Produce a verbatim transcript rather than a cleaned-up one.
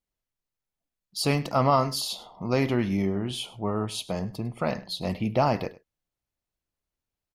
Saint Amant's later years were spent in France, and he died at it.